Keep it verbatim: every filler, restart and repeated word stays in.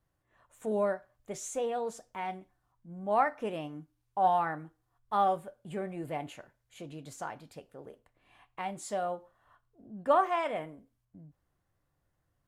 for the sales and marketing arm of your new venture, should you decide to take the leap. And so go ahead and